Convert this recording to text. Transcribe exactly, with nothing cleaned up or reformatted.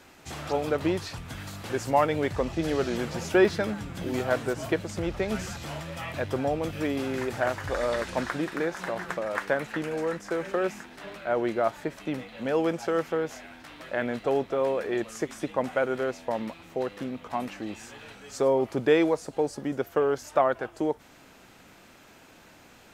From the beach, this morning we continue with the registration. We had the skippers meetings. At the moment we have a complete list of uh, ten female windsurfers. Uh, we got fifty male windsurfers, and in total it's sixty competitors from fourteen countries. So today was supposed to be the first start at two o'clock.